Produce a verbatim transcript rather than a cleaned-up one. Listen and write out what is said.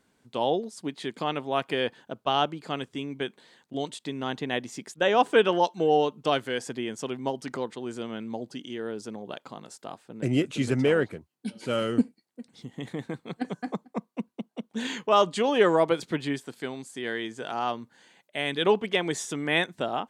dolls, which are kind of like a, a Barbie kind of thing, but launched in nineteen eighty-six. They offered a lot more diversity and sort of multiculturalism and multi-eras and all that kind of stuff. And, and yet she's American, so... Well, Julia Roberts produced the film series, um, and it all began with Samantha